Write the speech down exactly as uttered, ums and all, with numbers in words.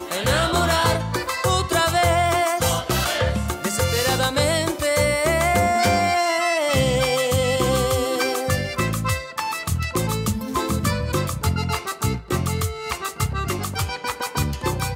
enamorar otra vez, otra vez, desesperadamente.